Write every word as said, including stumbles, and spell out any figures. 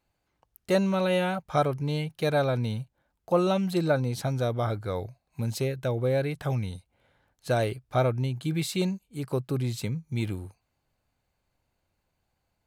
तेनमालाया भारतनि केरालानि कल्लाम जिल्लानि सानजा बाहागोआव मोनसे दावबायारि थावनि, जाय भारतनि गिबिसिन इक'टुरिस्म मिरु।